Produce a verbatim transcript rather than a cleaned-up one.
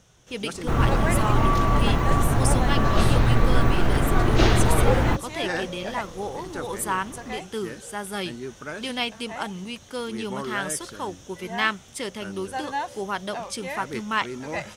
Hiệp định thương mại tự do được thực thi, một số ngành có nhiều nguy cơ bị lợi dụng điều kiện xuất xứ, có thể kể đến là gỗ, gỗ dán, điện tử, da giày. Điều này tiềm ẩn nguy cơ nhiều mặt hàng xuất khẩu của Việt Nam trở thành đối tượng của hoạt động trừng phạt thương mại.